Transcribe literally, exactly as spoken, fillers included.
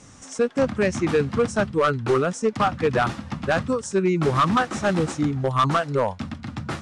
serta Presiden Persatuan Bola Sepak Kedah, Datuk Seri Muhammad Sanusi Mohamad Noor.